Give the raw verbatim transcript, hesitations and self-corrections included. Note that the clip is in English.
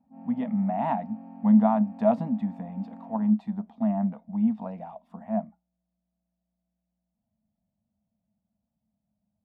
We get mad when God doesn't do things according to the plan that we've laid out for him.